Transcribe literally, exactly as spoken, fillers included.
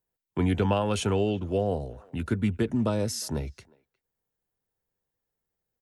When you demolish an old wall, you could be bitten by a snake.